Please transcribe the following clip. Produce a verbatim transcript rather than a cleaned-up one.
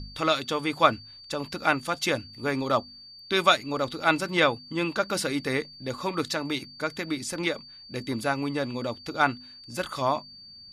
thuận lợi cho vi khuẩn trong thức ăn phát triển gây ngộ độc. Tuy vậy, ngộ độc thức ăn rất nhiều, nhưng các cơ sở y tế đều không được trang bị các thiết bị xét nghiệm để tìm ra nguyên nhân ngộ độc thức ăn, rất khó.